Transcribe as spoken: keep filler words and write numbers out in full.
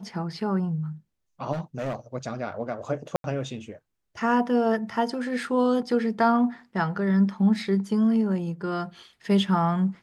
桥效应吗？哦，没有，我讲讲，我感我很突然很有兴趣。他的他就是说，就是当两个人同时经历了一个非常